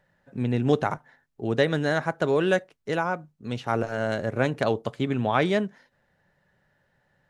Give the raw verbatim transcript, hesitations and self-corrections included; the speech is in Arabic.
من المتعه. ودايما انا حتى بقول لك العب مش على الرانك او التقييم المعين،